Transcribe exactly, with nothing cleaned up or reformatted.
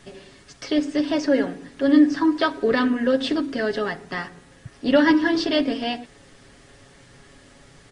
스트레스 해소용 또는 성적 오락물로 취급되어져 왔다. 이러한 현실에 대해